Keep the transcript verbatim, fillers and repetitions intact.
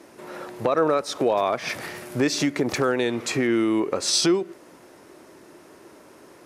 Butternut squash. This you can turn into a soup.